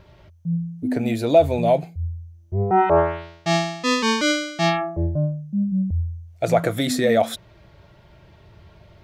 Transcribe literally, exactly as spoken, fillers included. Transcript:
We can use a level knob as like a V C A offset.